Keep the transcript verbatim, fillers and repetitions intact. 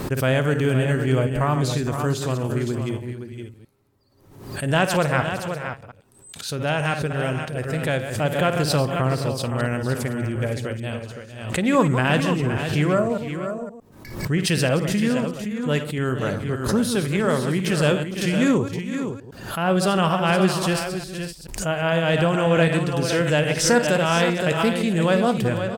If I ever do an interview, I promise you the first one will be with you. And that's what happened. That's what happened. So that happened around, I think I've I've got this all chronicled somewhere, and I'm riffing with you guys right now. Can you imagine your hero reaches out to you? Like your your reclusive hero reaches out to you. I was on a, I was just, I, I don't know what I did to deserve that, except that I, I think he knew I loved him.